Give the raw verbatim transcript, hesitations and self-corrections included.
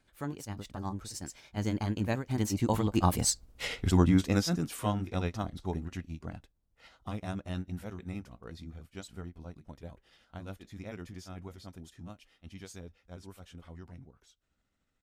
firmly established by long persistence, as in an inveterate tendency to overlook the obvious. Here's the word used in a sentence from the L A Times, quoting Richard E. Brandt. I am an inveterate name-dropper, as you have just very politely pointed out. I left it to the editor to decide whether something was too much, and she just said, that is a reflection of how your brain works.